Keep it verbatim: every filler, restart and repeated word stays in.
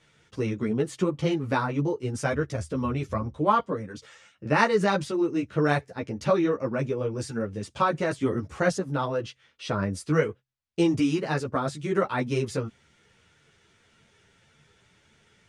plea agreements to obtain valuable insider testimony from cooperators. That is absolutely correct. I can tell you're a regular listener of this podcast. Your impressive knowledge shines through. Indeed, as a prosecutor, I gave some